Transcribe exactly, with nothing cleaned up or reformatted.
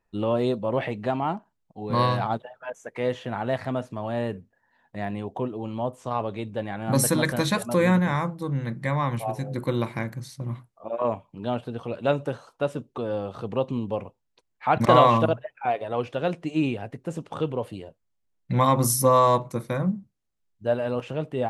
اللي هو ايه، بروح الجامعه اه. وعليا بقى السكاشن، عليا خمس مواد يعني، وكل والمواد صعبه جدا يعني. بس عندك اللي مثلا زي اكتشفته ماده يعني يا ريدنج عبدو ان الجامعة مش صعبه بتدي أوي. كل حاجة الصراحة. اه الجامعه مش تدخل، لازم تكتسب ك- خبرات من بره. حتى لو هتشتغل اه. اي حاجه، لو اشتغلت ايه هتكتسب خبره فيها. ما بالظبط فاهم. ده لو اشتغلت ايه